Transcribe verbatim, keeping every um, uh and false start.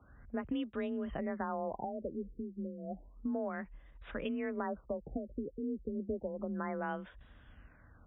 Let me bring with an avowal all that you choose more, more, for in your life there can't be anything bigger than my love.